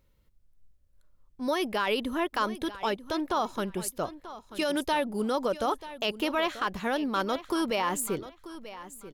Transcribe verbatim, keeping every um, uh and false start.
মই গাড়ী ধোৱাৰ কামটোত অত্যন্ত অসন্তুষ্ট কিয়নো তাৰ গুণগত একেবাৰে সাধাৰণ মানতকৈও বেয়া আছিল।